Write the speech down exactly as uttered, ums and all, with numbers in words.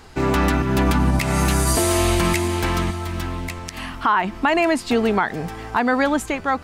Hi, my name is Julie Martin. I'm a real estate broker